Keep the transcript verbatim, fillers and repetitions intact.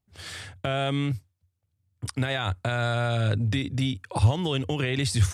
Um, nou ja, uh, die, die handel in onrealistische